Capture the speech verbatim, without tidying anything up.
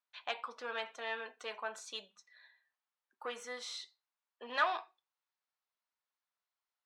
é que ultimamente também tem acontecido coisas não...